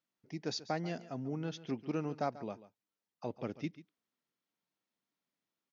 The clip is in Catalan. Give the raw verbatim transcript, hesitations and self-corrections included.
Partit a Espanya amb una estructura notable: el Partit